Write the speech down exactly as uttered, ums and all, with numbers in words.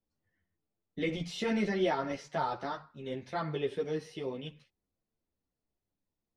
L'edizione italiana è stata, in entrambe le sue versioni.